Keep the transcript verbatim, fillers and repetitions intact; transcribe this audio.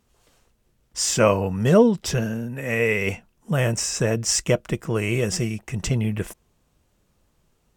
So Milton, eh? Lance said skeptically as he continued to